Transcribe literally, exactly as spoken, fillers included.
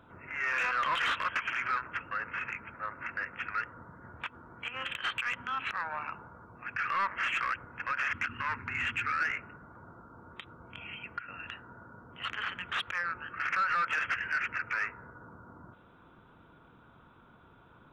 Yeah, I'll, I'll definitely go for nine six months actually. You used to straighten up for a while. I can't straight. I just can't be straight. Yeah, you could. Just as an experiment. I suppose I'll just have to be.